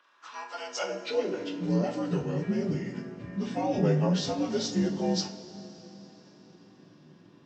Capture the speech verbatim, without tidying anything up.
Confidence and enjoyment wherever the road may lead. The following are some of this vehicle's